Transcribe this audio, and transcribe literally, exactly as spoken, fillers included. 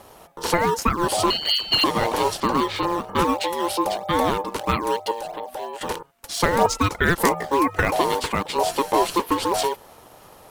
Science literacy, device installation, energy usage, and priority confusion. Science that offer clear pathing instructions to boost efficiency.